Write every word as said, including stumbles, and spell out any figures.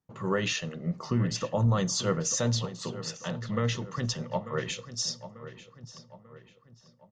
operation includes the online service Sentinel Source and commercial printing operations.